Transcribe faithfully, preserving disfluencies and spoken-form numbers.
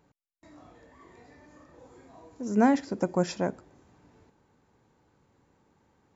знаешь кто такой шрек